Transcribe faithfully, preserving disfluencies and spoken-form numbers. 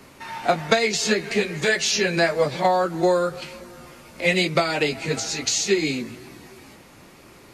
A basic conviction that with hard work, anybody could succeed.